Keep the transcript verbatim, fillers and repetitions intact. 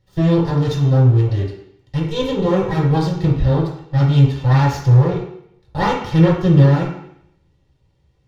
feel a little long-winded, and even though I wasn't compelled by the entire story, I cannot deny